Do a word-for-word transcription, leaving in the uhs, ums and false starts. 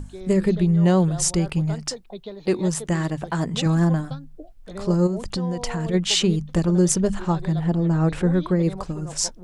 There could be no mistaking it. It was that of Aunt Joanna, clothed in the tattered sheet that Elizabeth Hockin had allowed for her grave clothes.